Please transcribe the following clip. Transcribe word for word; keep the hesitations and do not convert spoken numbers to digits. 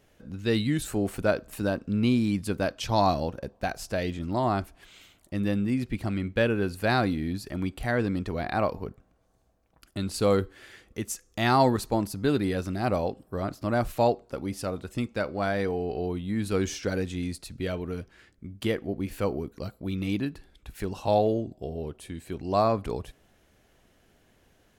they're useful for that for that needs of that child at that stage in life, and then these become embedded as values, and we carry them into our adulthood. And so it's our responsibility as an adult, right? It's not our fault that we started to think that way or, or use those strategies to be able to get what we felt like we needed to feel whole or to feel loved or to